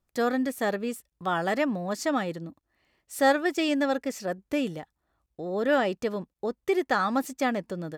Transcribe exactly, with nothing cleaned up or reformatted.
Restaurant service വളരെ മോശമായിരുന്നു. Serve ചെയ്യുന്നവർക്ക് ശ്രദ്ധയില്ല, ഓരോ ഐറ്റവും ഒത്തിരി താമസിച്ചാണ് എത്തുന്നത്.